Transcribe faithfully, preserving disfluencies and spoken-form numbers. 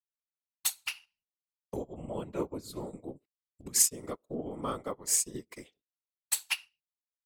Obummonde obuzungu businga kuwooma nga busiike.